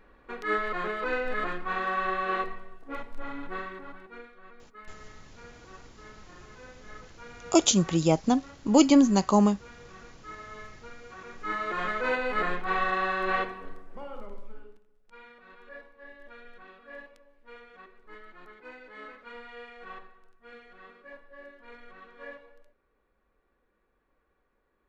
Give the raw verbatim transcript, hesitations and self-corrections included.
Очень приятно. Будем знакомы.